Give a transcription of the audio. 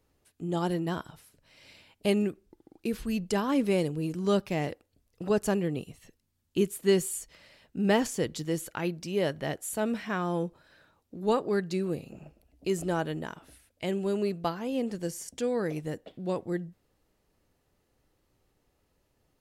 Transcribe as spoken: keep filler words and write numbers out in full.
not enough. And if we dive in and we look at what's underneath, it's this message, this idea that somehow what we're doing is not enough. And when we buy into the story that what we're